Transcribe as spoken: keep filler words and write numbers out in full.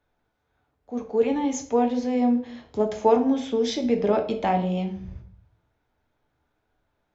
куркурина используем платформу суши бедро италии